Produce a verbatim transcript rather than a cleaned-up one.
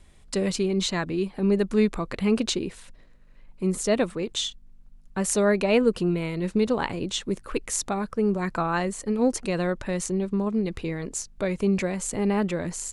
dirty and shabby, and with a blue pocket handkerchief, instead of which I saw a gay-looking man of middle age with quick sparkling black eyes and altogether a person of modern appearance, both in dress and address.